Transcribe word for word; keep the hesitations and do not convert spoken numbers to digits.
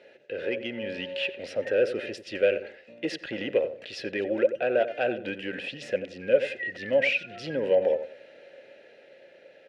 Reggae Music, on s'intéresse au festival Esprit Libre qui se déroule à la Halle de Dieulefit samedi neuf et dimanche dix novembre.